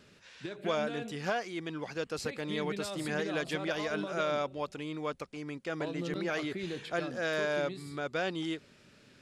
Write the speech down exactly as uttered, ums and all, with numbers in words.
والانتهاء من الوحدات السكنية وتسليمها إلى جميع المواطنين وتقييم كامل لجميع المباني